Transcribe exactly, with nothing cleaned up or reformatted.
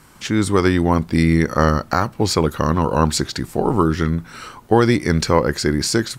Choose whether you want the uh, Apple Silicon or ARM sixty-four version or the Intel x eighty-six